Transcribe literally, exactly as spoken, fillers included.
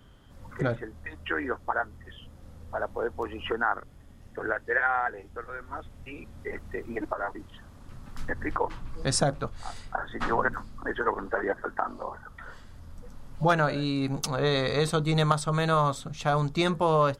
que claro. es el techo y los parantes, para poder posicionar los laterales y todo lo demás, y este y el parabrisas. ¿Me explico? Exacto. Así que bueno, eso es lo que nos estaría faltando ahora. Bueno, y eh, eso tiene más o menos ya un tiempo